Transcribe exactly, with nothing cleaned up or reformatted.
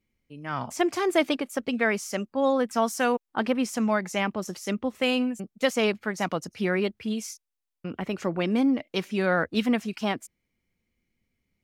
No. Sometimes I think it's something very simple. It's also, I'll give you some more examples of simple things. Just say, for example, it's a period piece. I think for women, if you're, even if you can't